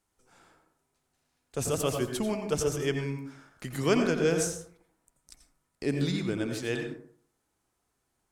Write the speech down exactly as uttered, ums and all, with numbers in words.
dass das, was wir tun, dass das eben gegründet ist in Liebe, nämlich in der